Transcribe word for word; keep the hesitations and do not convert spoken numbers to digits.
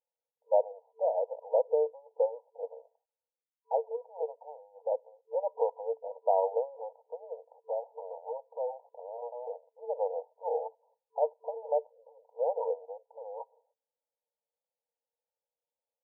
but instead let there be thanksgiving. I think you would agree that the inappropriate and foul language being expressed in the workplace, community, and even in the schools has pretty much degenerated to